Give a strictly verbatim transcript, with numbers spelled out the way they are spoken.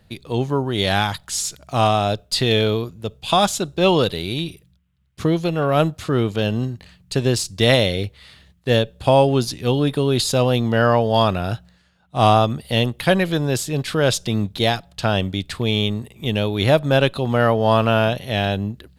He overreacts uh, to the possibility, proven or unproven to this day, that Paul was illegally selling marijuana, um, and kind of in this interesting gap time between, you know, we have medical marijuana and